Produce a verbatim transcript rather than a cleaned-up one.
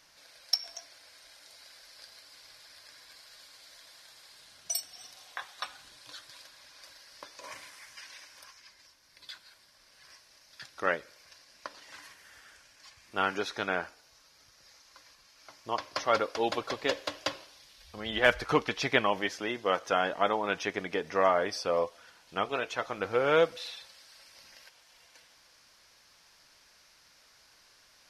Great. Now I'm just gonna not try to overcook it. I mean, you have to cook the chicken obviously, but I, I don't want the chicken to get dry, so now I'm gonna chuck on the herbs.